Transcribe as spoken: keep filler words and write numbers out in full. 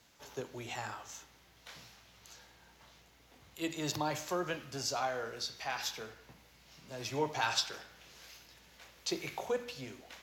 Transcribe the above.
that we have. It is my fervent desire as a pastor, as your pastor, to equip you